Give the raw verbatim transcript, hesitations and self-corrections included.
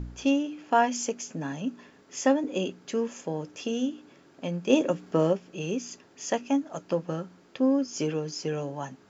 T five six nine seven eight two four T and date of birth is second October two zero zero one.